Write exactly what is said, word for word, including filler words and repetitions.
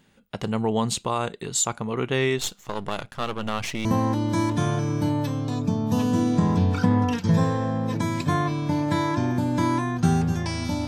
At the number one spot is Sakamoto Days, followed by Akane Banashi.